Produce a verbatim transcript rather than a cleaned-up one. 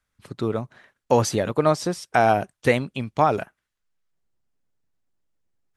futuro. O si ya lo conoces, a Tame Impala.